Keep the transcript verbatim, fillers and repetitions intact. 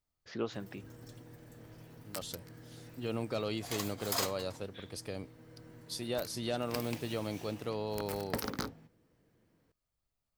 Sí lo sentí. No sé. Yo nunca lo hice y no creo que lo vaya a hacer, porque es que si ya, si ya normalmente yo me encuentro